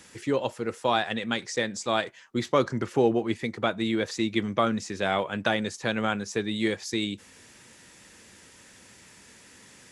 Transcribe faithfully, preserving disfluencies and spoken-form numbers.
if you're offered a fight and it makes sense, like we've spoken before, what we think about the U F C giving bonuses out, and Dana's turned around and said the U F C